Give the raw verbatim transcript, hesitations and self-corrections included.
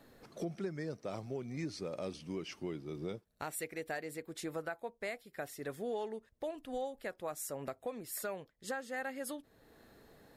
complementa, harmoniza as duas coisas, né? A secretária executiva da Copec, Cacira Vuolo, pontuou que a atuação da comissão já gera resultados.